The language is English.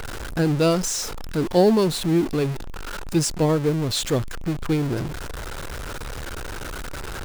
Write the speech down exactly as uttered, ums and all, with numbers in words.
and thus, and almost mutely, this bargain was struck between them.